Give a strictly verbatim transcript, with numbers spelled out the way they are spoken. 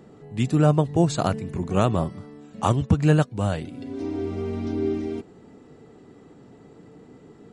Dito lamang po sa ating programang Ang Paglalakbay.